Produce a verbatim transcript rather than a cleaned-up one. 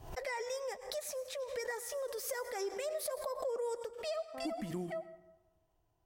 A galinha que sentiu um pedacinho do céu cair bem no seu cocuruto. Piu, piu. O peru